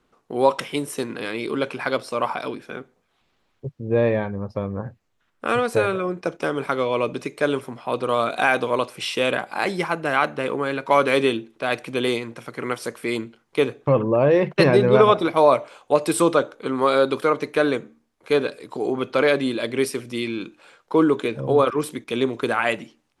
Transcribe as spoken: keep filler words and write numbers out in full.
وواقحين سنة، يعني يقول لك الحاجة بصراحة قوي، فاهم؟ ازاي يعني مثلا؟ يعني مش مثلا فاهم. لو انت بتعمل حاجة غلط، بتتكلم في محاضرة، قاعد غلط في الشارع، اي حد هيعدي هيقوم قايل لك اقعد عدل، انت قاعد كده ليه؟ انت فاكر نفسك فين كده؟ والله دي, يعني دي لغة ما الحوار. وطي صوتك، الم- الدكتورة بتتكلم كده، وبالطريقة دي الاجريسيف دي ال... كله كده، هو الروس بيتكلموا كده عادي.